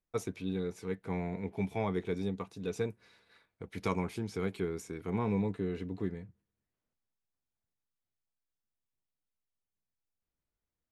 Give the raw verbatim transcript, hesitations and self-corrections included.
Et puis, heu, c'est vrai que quand on comprend avec la deuxième partie de la scène, heu, plus tard dans le film, c'est vrai que c'est vraiment un moment que j'ai beaucoup aimé.